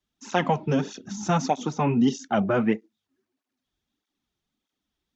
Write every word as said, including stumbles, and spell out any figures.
cinquante-neuf cinq cent soixante-dix à Bavay